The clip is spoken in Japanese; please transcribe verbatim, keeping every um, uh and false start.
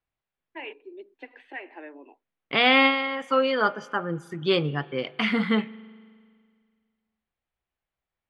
世界一めっちゃ臭い食べ物。えー、そういうの私多分すげえ苦手。